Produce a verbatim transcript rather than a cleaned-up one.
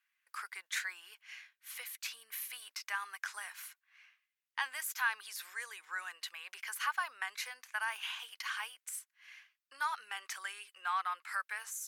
crooked tree, fifteen feet down the cliff. And this time he's really ruined me because have I mentioned that I hate heights? Not mentally, not on purpose,